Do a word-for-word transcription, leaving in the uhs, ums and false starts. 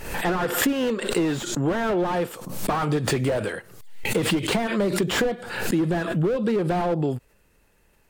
And our theme is Rare Life Bonded Together. If you can't make the trip, the event will be available